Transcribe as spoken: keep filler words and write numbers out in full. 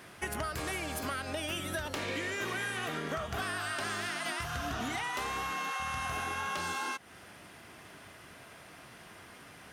It's my needs, my needs, you will provide. Yeah.